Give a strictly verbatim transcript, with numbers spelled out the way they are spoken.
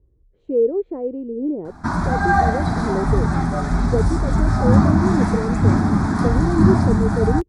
शेरो शायरी लिहिण्यात त्याचे दिवस घालवतो. गती त्याच्या सहकारी मित्रांच्या बहुरंगी सभेकडून